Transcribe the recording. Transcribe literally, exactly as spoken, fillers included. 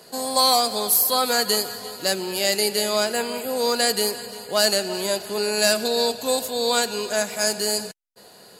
الله الصمد لم يلد ولم يولد ولم يكن له كفوا أحد.